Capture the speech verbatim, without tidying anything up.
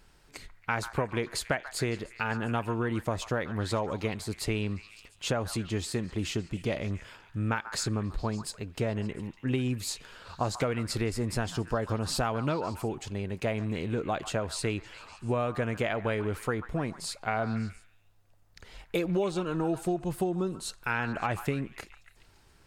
as probably expected, and another really frustrating result against the team Chelsea just simply should be getting maximum points again, and it leaves us going into this international break on a sour note, unfortunately, in a game that it looked like Chelsea were going to get away with three points. Um, it wasn't an awful performance, and I think